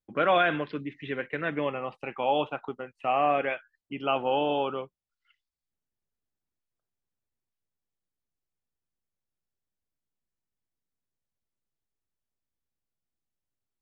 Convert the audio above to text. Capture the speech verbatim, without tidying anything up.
Però è molto difficile perché noi abbiamo le nostre cose a cui pensare, il lavoro.